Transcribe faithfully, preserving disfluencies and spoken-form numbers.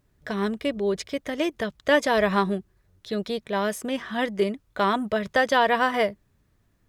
काम के बोझ के तले दबता जा रहा हूँ क्योंकि क्लास में हर दिन काम बढ़ता जा रहा है।